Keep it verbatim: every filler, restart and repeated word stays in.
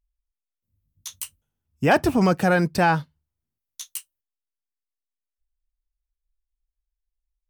Ya tafi makaranta.